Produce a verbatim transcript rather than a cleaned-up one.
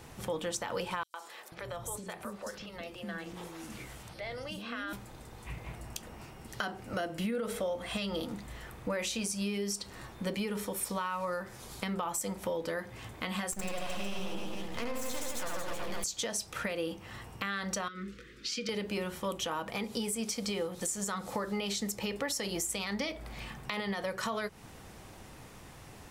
folders that we have for the whole set for fourteen ninety-nine. Then we have a, a beautiful hanging where she's used the beautiful flower embossing folder and has made a hanging, and it's just and it's just pretty, and um, she did a beautiful job and easy to do. This is on Coordinations paper, so you sand it and another color